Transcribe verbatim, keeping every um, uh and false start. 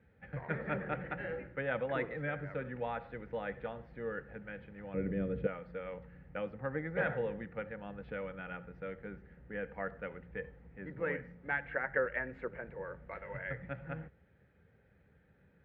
But yeah, but like in the episode you watched, it was like Jon Stewart had mentioned he wanted to be on the show, so that was a perfect example of we put him on the show in that episode because we had parts that would fit his voice. He played Matt Tracker and Serpentor, by the way.